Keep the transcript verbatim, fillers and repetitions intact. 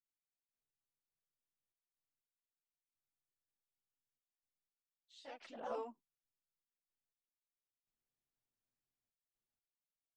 شكل اه.